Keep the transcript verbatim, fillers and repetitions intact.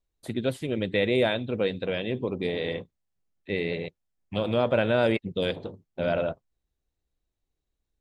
Así que yo sí me metería ahí adentro para intervenir porque eh, no, no va para nada bien todo esto, la verdad.